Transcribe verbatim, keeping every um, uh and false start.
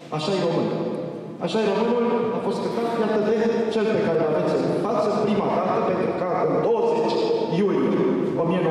Așa-i român. Așa-i românul a fost căcat, iată de cel pe care îl aveți în față prima dată, pentru că în douăzeci iulie o mie nouă sute